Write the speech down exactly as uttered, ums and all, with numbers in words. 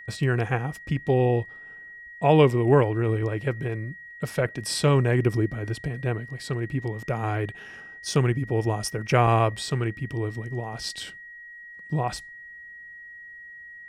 last year and a half, people all over the world really like have been affected so negatively by this pandemic. Like so many people have died, so many people have lost their jobs, so many people have like lost, lost